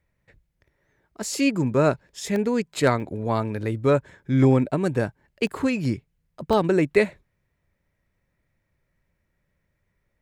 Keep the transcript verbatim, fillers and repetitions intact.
ꯑꯁꯤꯒꯨꯝꯕ ꯁꯦꯟꯗꯣꯏ ꯆꯥꯡ ꯋꯥꯡꯅ ꯂꯩꯕ ꯂꯣꯟ ꯑꯃꯗ ꯑꯩꯈꯣꯏꯒꯤ ꯑꯄꯥꯝꯕ ꯂꯩꯇꯦ!